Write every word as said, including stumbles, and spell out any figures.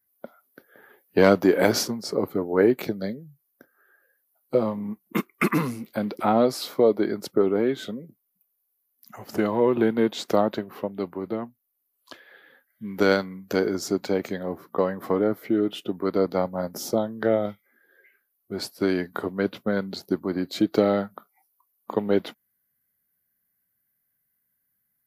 yeah, the essence of awakening, um, and ask for the inspiration of the whole lineage starting from the Buddha. Then there is a taking of going for refuge to Buddha, Dhamma and Sangha, with the commitment, the bodhicitta commitment,